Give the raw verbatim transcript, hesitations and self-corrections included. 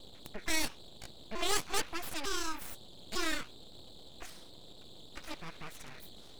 My question is, yeah, I keep my questions.